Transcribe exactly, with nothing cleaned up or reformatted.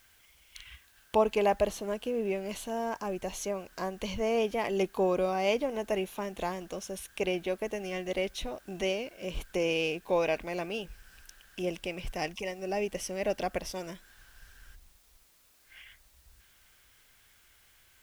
porque la persona que vivió en esa habitación antes de ella le cobró a ella una tarifa de entrada, entonces creyó que tenía el derecho de este cobrármela a mí. Y el que me estaba alquilando la habitación era otra persona.